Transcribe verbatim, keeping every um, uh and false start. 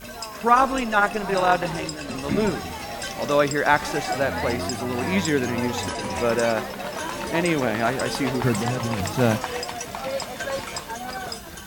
Probably not going to be allowed to hang them in the loon. Although I hear access to that place is a little easier than it used to be. But uh, anyway, I, I see who heard the headlines. Uh,